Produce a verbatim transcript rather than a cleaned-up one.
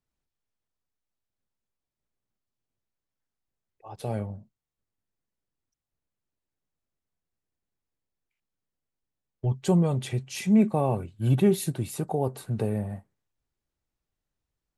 맞아요. 어쩌면 제 취미가 일일 수도 있을 것 같은데,